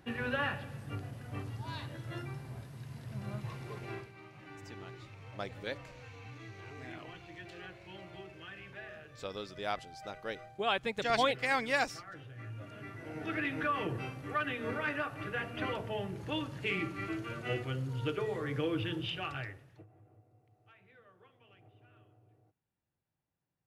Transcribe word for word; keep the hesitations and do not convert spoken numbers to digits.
You do that. It's too much. Mike Vick. Yeah, once you get to that phone booth, mighty bad. So those are the options. Not great. Well, I think the Josh point. McCown, yes. Look at him go, running right up to that telephone booth. He opens the door. He goes inside.